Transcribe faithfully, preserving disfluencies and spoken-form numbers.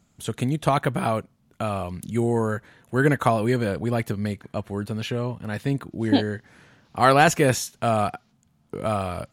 So can you talk about um, your, we're going to call it, we have a, we like to make up words on the show. And I think we're, our last guest uh, uh,